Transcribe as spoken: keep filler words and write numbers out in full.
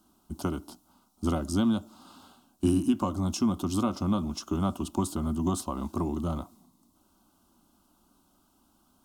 i teret zrak zemlja. I ipak, znači, unatoč zračnoj nadmoći koju NATO uspostavio nad Jugoslavijom prvog dana,